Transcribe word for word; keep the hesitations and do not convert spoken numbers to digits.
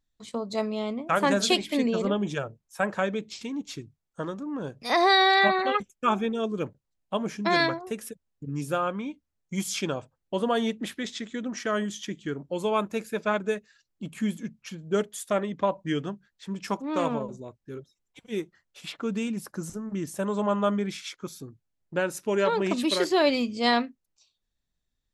olacağım yani. Sen Sen zaten hiçbir çektin şey diyelim. kazanamayacaksın. Sen kaybedeceğin için. Anladın mı? Hatta kahveni alırım. Ama şunu diyorum bak, tek sefer nizami yüz şınav. O zaman yetmiş beş çekiyordum, şu an yüz çekiyorum. O zaman tek seferde iki yüz, üç yüz, dört yüz tane ip atlıyordum. Şimdi çok daha Hmm. fazla atlıyorum. Gibi şişko değiliz kızım biz. Sen o zamandan beri şişkosun. Ben spor yapmayı Kanka hiç bir şey bırak. söyleyeceğim.